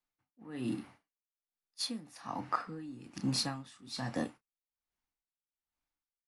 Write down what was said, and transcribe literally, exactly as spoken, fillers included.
为茜草科野丁香属下的